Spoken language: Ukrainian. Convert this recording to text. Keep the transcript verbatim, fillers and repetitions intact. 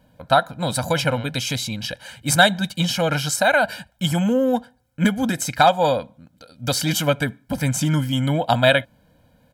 так, ну, захоче mm-hmm. робити щось інше. І знайдуть іншого режисера, і йому не буде цікаво досліджувати потенційну війну Америки